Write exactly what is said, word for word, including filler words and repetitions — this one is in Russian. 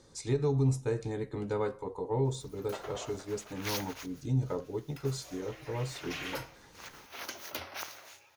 Следовало бы настоятельно рекомендовать прокурору соблюдать хорошо известные нормы поведения работников сферы правосудия.